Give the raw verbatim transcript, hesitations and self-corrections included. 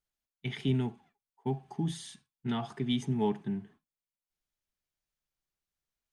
Echinococcus nachgewiesen worden.